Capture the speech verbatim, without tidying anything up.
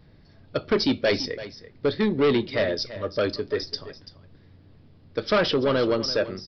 A pretty basic, but who really cares on a boat of this type? The Thrasher one oh one seven